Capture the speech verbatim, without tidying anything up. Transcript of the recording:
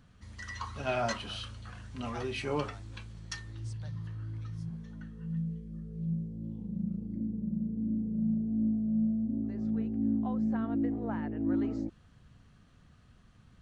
Uh, just not really sure. This week, Osama bin Laden released.